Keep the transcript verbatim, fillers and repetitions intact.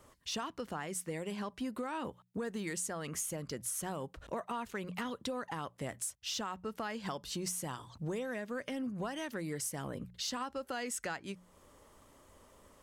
Shopify's there to help you grow. Whether you're selling scented soap or offering outdoor outfits, Shopify helps you sell. Wherever and whatever you're selling, Shopify's got you.